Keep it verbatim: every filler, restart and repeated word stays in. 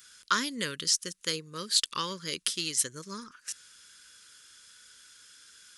I noticed that they most all had keys in the locks.